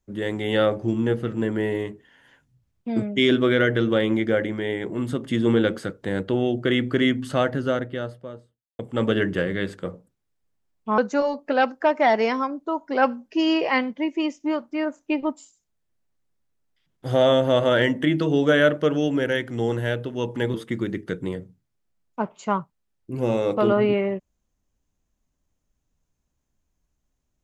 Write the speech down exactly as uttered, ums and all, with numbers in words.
जाएंगे, या घूमने फिरने में हम्म। तेल वगैरह डलवाएंगे गाड़ी में, उन सब चीज़ों में लग सकते हैं। तो करीब करीब साठ हजार के आसपास अपना बजट जाएगा इसका। हाँ, जो क्लब का कह रहे हैं हम, तो क्लब की एंट्री फीस भी होती है उसकी कुछ? हाँ हाँ हाँ, एंट्री तो होगा यार, पर वो मेरा एक नोन है तो वो अपने को उसकी कोई दिक्कत नहीं है। अच्छा। हाँ तो चलो ये